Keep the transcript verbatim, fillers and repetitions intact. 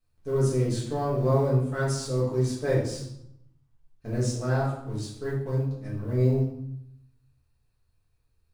There was a strong glow in Francis Oakley's face, and his laugh was frequent and ringing